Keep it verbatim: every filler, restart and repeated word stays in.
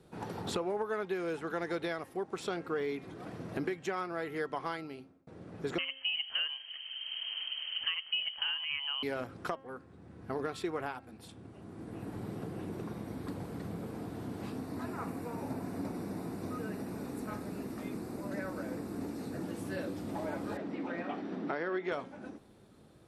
So what we're going to do is we're going to go down a four percent grade, and Big John right here behind me is going to the uh, coupler, and we're going to see what happens. All right, here we go.